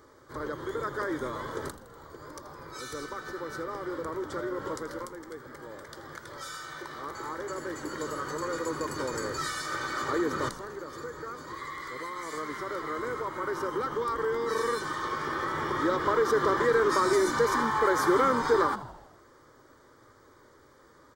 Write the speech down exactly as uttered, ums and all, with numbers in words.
La primera caída. Es el máximo escenario de la lucha libre profesional en México. Arena México de la Colonia de los Doctores. Ahí está Sangre Azteca. Se va a realizar el relevo. Aparece Black Warrior. Y aparece también el Valiente. Es impresionante la...